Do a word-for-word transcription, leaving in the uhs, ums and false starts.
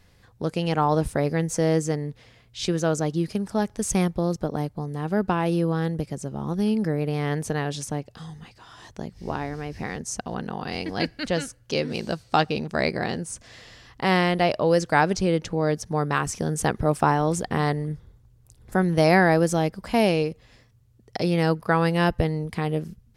looking at all the fragrances, and she was always like, you can collect the samples, but like, we'll never buy you one because of all the ingredients. And I was just like, oh my God, like, why are my parents so annoying? Like, just give me the fucking fragrance. And I always gravitated towards more masculine scent profiles. And from there, I was like, okay, you know, growing up and kind of